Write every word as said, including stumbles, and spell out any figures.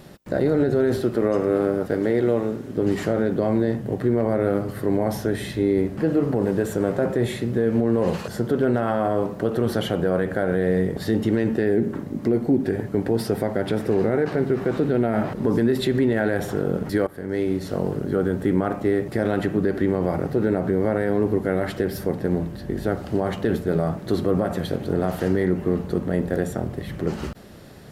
Da, eu le doresc tuturor femeilor, domnișoare, doamne, o primăvară frumoasă și gânduri bune, de sănătate și de mult noroc. Sunt totdeauna pătruns așa de oarecare sentimente plăcute când pot să fac această urare, pentru că totdeauna mă gândesc ce bine e aleasă ziua femeii sau ziua de întâi martie, chiar la început de primăvară. Totdeauna primăvara e un lucru care îl aștepți foarte mult. Exact cum aștepți de la toți bărbații, așteaptă de la femei lucruri tot mai interesante și plăcute.